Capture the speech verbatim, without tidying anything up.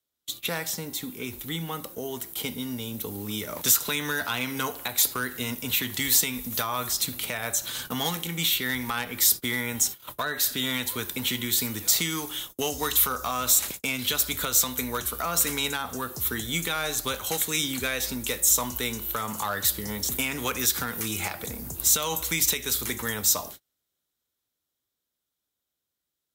Jackson to a three-month-old kitten named Leo. Disclaimer, I am no expert in introducing dogs to cats. I'm only going to be sharing my experience, our experience with introducing the two, what worked for us, and just because something worked for us, it may not work for you guys, but hopefully you guys can get something from our experience and what is currently happening. So please take this with a grain of salt.